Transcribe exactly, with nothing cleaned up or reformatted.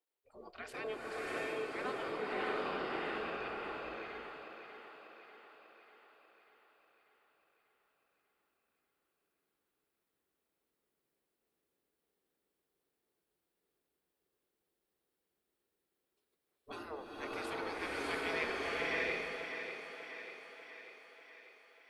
como trece años, pues, era